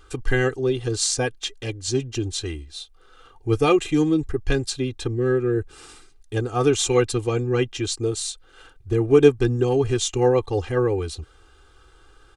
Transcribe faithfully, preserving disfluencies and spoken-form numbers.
apparently has such exigencies. Without human propensity to murder and other sorts of unrighteousness, there would have been no historical heroism.